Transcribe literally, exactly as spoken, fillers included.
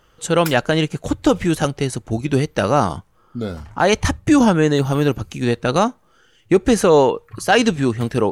처럼 약간 이렇게 쿼터 뷰 상태에서 보기도 했다가 네. 아예 탑뷰 화면의 화면으로 바뀌기도 했다가 옆에서 사이드 뷰 형태로